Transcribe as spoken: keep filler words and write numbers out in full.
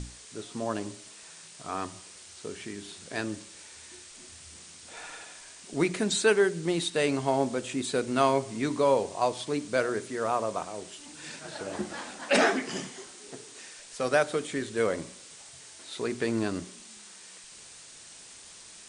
this morning. Um, so she's, and we considered me staying home, but she said, no, you go. I'll sleep better if you're out of the house. So, so that's what she's doing, sleeping and